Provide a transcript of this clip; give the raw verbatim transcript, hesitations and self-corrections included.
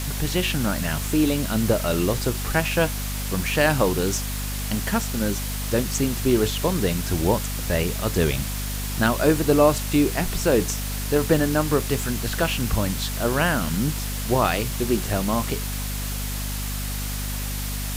the position right now, feeling under a lot of pressure from shareholders, and customers don't seem to be responding to what they are doing. Now, over the last few episodes, there have been a number of different discussion points around why the retail market